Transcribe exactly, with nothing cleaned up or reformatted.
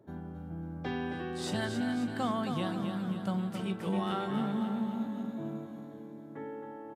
ฉันก็ยังต้องผิดหวัง